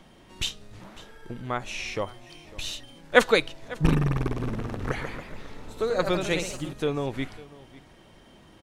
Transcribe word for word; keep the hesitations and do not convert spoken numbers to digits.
Um macho. Earthquake! Estou gravando já em seguida, então eu não ouvi.